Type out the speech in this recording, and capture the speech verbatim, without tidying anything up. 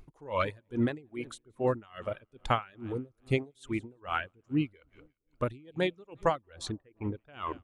Croy had been many weeks before Narva at the time when the King of Sweden arrived at Riga, but he had made little progress in taking the town.